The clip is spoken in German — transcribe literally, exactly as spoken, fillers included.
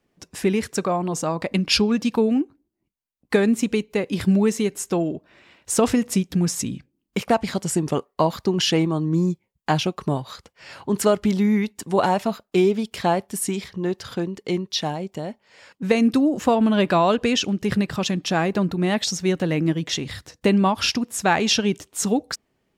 vielleicht sogar noch sagen, Entschuldigung, gehen Sie bitte, ich muss jetzt hier. So viel Zeit muss sein. Ich glaube, ich habe das im Fall Achtung, Shame on me auch schon gemacht. Und zwar bei Leuten, die einfach Ewigkeiten sich nicht entscheiden können. Wenn du vor einem Regal bist und dich nicht entscheiden kannst und du merkst, das wird eine längere Geschichte, dann machst du zwei Schritte zurück.